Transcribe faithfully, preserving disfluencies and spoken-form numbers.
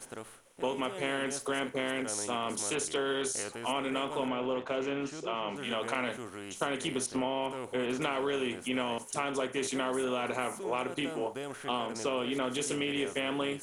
both my parents, grandparents, um, sisters, aunt and uncle, my little cousins, um, you know, kind of trying to keep it small. It's not really, you know, times like this, you're not really allowed to have a lot of people. Um, so, you know, just immediate family.